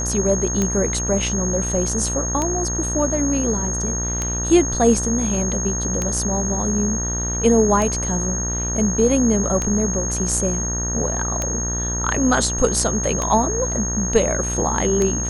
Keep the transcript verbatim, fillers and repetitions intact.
She read the eager expression on their faces, for almost before they realized it, he had placed in the hand of each of them a small volume in a white cover, and bidding them open their books, he said, "Well, I must put something on that bear fly leaf.